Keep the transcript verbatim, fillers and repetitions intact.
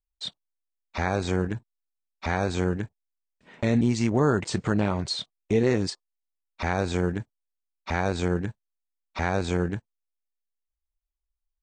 Hazard, hazard. An easy word to pronounce, it is. Hazard, hazard, hazard.